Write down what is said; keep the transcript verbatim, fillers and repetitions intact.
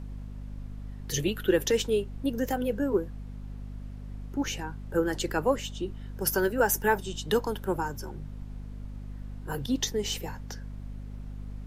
Drzwi, które wcześniej nigdy tam nie były. Pusia, pełna ciekawości, postanowiła sprawdzić, dokąd prowadzą. Magiczny świat.